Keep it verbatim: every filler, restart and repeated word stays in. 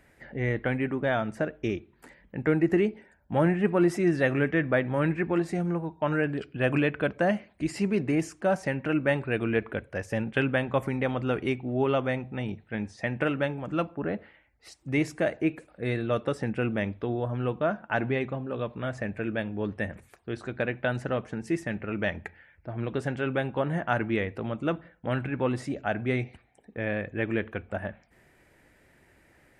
Twenty two का answer A. Twenty three monetary policy is regulated by, monetary policy हम लोग को कौन रेगुलेट करता है? किसी भी देश का सेंट्रल बैंक रेगुलेट करता है। सेंट्रल बैंक ऑफ इंडिया मतलब एक वो वाला बैंक नहीं फ्रेंड्स, सेंट्रल बैंक मतलब पूरे देश का एक लौता सेंट्रल बैंक, तो वो हम लोग का आरबीआई को हम लोग अपना सेंट्रल बैंक बोलते हैं। तो इसका correct answer option C central bank. तो हम लोग का सेंट्रल बैंक कौन है? आरबीआई। तो मतलब मॉनेटरी पॉलिसी आरबीआई रेगुलेट करता है।